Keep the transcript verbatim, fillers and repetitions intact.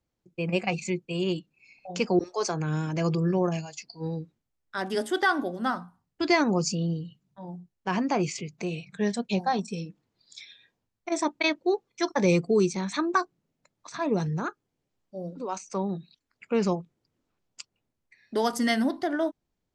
그때 내가 있을 때 어. 걔가 온 거잖아. 내가 놀러 오라 해가지고. 아, 네가 초대한 거구나. 초대한 거지. 어. 나 한 달 있을 때. 그래서 걔가 어. 이제 회사 빼고 휴가 내고 이제 한 삼 박 사 일 왔나? 어. 그래서 왔어. 그래서 너가 지내는 호텔로?